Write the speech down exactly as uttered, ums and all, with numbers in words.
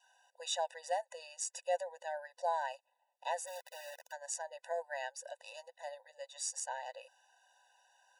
We shall present these, together with our reply, as they appear on the Sunday programs of the Independent Religious Society.